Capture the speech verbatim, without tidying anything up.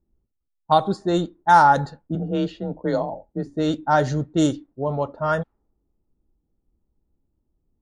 How to say add in Haitian Creole? You say ajouter. One more time.